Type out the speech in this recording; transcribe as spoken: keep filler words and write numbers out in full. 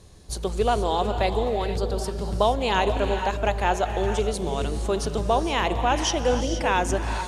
O setor Vila Nova pega um ônibus até o setor balneário para voltar para casa onde eles moram. Foi no setor balneário, quase chegando em casa,